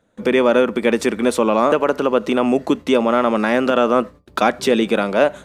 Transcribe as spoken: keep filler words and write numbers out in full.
பெரிய வரவேற்பு கிடைச்சிருக்குன்னு சொல்லலாம். இந்த படத்தில் பார்த்தீங்கன்னா மூக்குத்தி அம்மனா நம்ம நயன்தாரா தான் காட்சி அளிக்கிறாங்க.